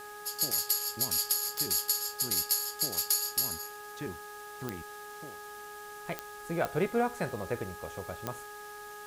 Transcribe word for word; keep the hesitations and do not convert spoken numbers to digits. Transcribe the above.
four, one, two, three, four, one, two, three, four。はい、次はトリプルアクセントのテクニックを紹介します。